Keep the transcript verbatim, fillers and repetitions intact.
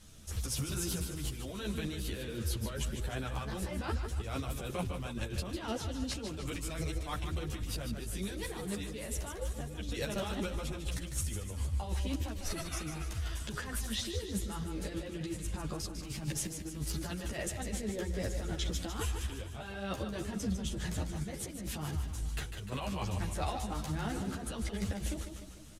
Das würde sich ja für mich lohnen, wenn ich äh, zum Beispiel, keine Ahnung, nach Fellbach? Ja, nach Fellbach bei meinen Eltern. Ja, das würde mich lohnen. Dann würde ich sagen, ich parke lieber in Bietigheim-Bissingen. Genau, nimm die S-Bahn. Die S-Bahn wird wahrscheinlich günstiger noch. Auf jeden Fall bist du günstiger. Du kannst Verschiedenes machen, wenn du dieses Parkhaus um Bietigheim-Bissingen benutzt. Und dann mit der S-Bahn ist ja direkt der S-Bahn-Anschluss da. Ja. Äh, und dann kannst du zum Beispiel du kannst auch nach Metzingen fahren. Kann, kann man auch machen. Kannst du auch machen, ja. Du kannst auch direkt am Flug.